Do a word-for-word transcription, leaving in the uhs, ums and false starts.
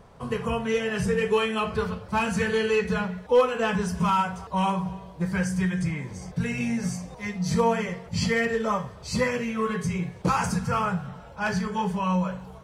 They come here and they say they're going up to fancy a little later. All of that is part of the festivities. Please enjoy it. Share the love. Share the unity. Pass it on as you go forward.